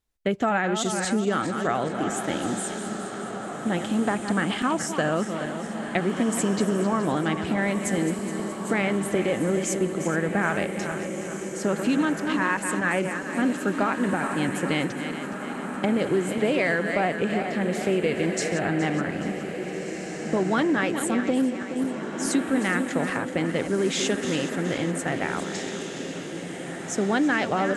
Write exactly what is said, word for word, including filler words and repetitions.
They thought I was just too young for all of these things. When I came back to my house, though, everything seemed to be normal, and my parents and friends, they didn't really speak a word about it. So a few months passed, and I'd kind of forgotten about the incident, and it was there, but it had kind of faded into a memory. But one night, something supernatural happened that really shook me from the inside out. So one night while I was